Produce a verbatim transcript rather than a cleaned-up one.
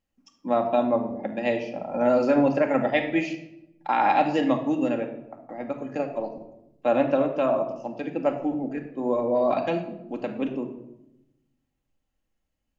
ما فاهم، ما بحبهاش انا، زي ما قلت لك انا ما بحبش ابذل مجهود وانا باكل، بحب اكل كده على طول. فانت لو انت طحنت لي كده الفول وجبته واكلته وتبلته.